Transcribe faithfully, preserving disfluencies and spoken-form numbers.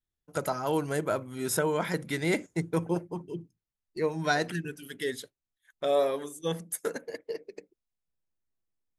قطع اول ما يبقى بيساوي واحد جنيه يقوم يقوم باعت لي نوتيفيكيشن. اه بالظبط.